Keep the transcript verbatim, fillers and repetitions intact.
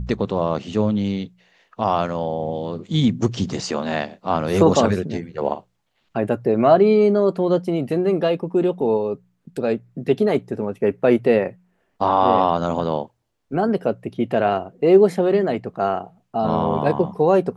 ってことは非常に、あの、いい武器ですよね。あの、英語そうを喋るっていう意かもしれない。味では。はい。だって、周りの友達に全然外国旅行とかできないっていう友達がいっぱいいて、で、ああ、なるほど。なんでかって聞いたら、英語喋れないとか、あの、外国ああ。怖いとか